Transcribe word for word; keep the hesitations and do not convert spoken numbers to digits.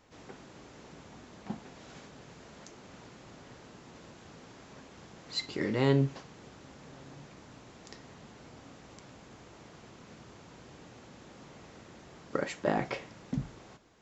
Secure it in. Brush back.